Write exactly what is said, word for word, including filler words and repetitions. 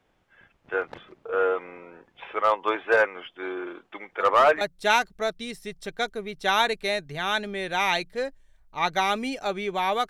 Portanto, um, serão dois anos de, de muito trabalho. बच्चाक प्रति शिक्षकक विचारकेँ ध्यानमे राखि आगामी अभिभावक